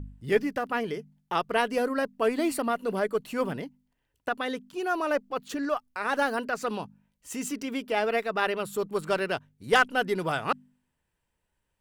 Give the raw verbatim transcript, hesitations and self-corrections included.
यदि तपाईँले अपराधीहरूलाई पहिल्यै समात्नुभएको थियो भने तपाईँले किन मलाई पछिल्लो आधा घन्टासम्म सिसिटिभी क्यामेराका बारेमा सोधपुछ गरेर यातना दिनुभयो, हँ?